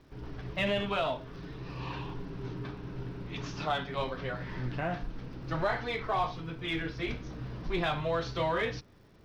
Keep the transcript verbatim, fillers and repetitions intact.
And then Will, it's time to go over here. Okay. Directly across from the theater seats, we have more storage.